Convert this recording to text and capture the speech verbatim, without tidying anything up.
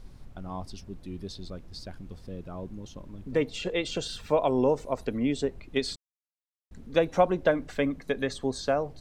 an artist would do this as like the second or third album or something like that? They ch- it's just for a love of the music. It's they probably don't think that this will sell.